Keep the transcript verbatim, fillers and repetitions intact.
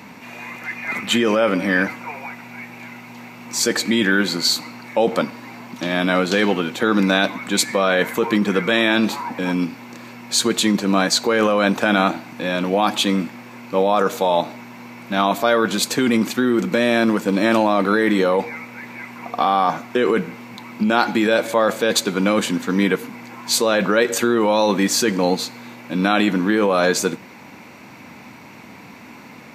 G eleven here, six meters is open, and I was able to determine that just by flipping to the band and switching to my Squalo antenna and watching the waterfall. Now if I were just tuning through the band with an analog radio, uh, it would not be that far-fetched of a notion for me to slide right through all of these signals and not even realize that